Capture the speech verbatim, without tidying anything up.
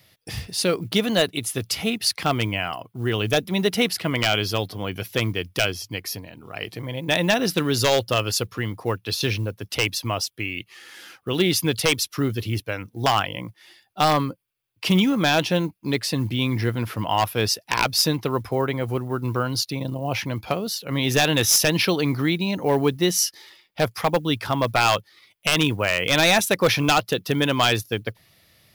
So given that it's the tapes coming out, really, that I mean, the tapes coming out is ultimately the thing that does Nixon in, right? I mean, and, and that is the result of a Supreme Court decision that the tapes must be released, and the tapes prove that he's been lying. Um, can you imagine Nixon being driven from office absent the reporting of Woodward and Bernstein in the Washington Post? I mean, is that an essential ingredient, or would this have probably come about anyway? And I asked that question not to, to minimize the, the